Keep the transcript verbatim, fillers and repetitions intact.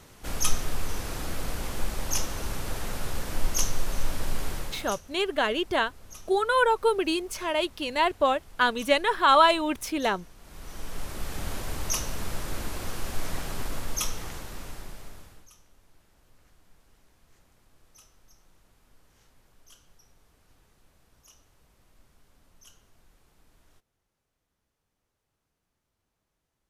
স্বপ্নের গাড়িটা কোনওরকম ঋণ ছাড়াই কেনার পর আমি যেন হাওয়ায় উড়ছিলাম।